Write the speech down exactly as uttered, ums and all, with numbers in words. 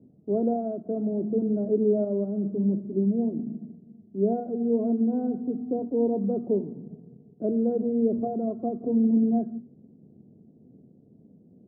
ولا تموتن إلا وأنتم مسلمون. يا أيها الناس اتقوا ربكم الذي خلقكم من نفس